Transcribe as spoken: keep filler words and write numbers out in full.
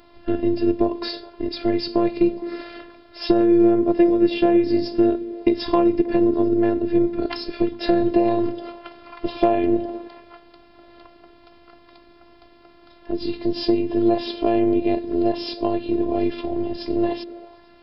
uh, into the box. It's very spiky. So um, I think what this shows is that it's highly dependent on the amount of inputs. If I turn down the phone, as you can see, the less foam you get, the less spiky the waveform is, the less